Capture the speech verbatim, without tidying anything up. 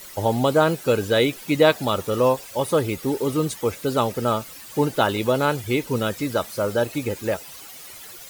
अहमदान करझाईक कित्याक मारतलो असो हेतू अजून स्पश्ट जावंक ना, पूण तालिबानान हे खूनाची जापसालदारकी घेतल्या.